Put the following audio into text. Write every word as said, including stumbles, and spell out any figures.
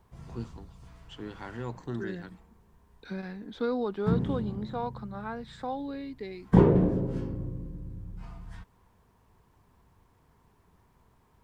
会很好，所以还是要控制一下。对，所以我觉得做营销可能还稍微得。